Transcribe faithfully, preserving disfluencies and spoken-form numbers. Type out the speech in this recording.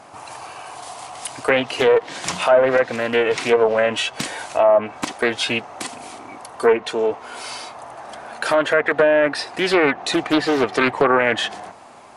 Great kit, highly recommend it if you have a winch. Um, very cheap, great tool. Contractor bags. These are two pieces of three quarter inch